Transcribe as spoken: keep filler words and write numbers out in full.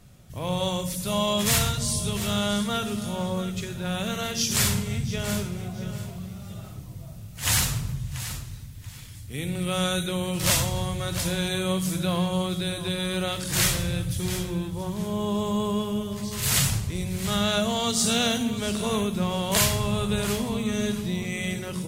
آفتاب است و قمر خاک درش میگرده، این قد و قامت افتاد درخت طوباست، این محاسن به خدا به روی دین